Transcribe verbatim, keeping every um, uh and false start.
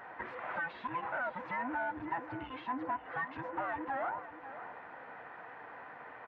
Questioning officer of destinations for purchase by